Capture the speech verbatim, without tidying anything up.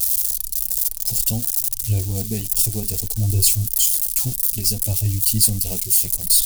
Pourtant, la loi Bay prévoit des recommandations sur tous les appareils utilisant des radiofréquences.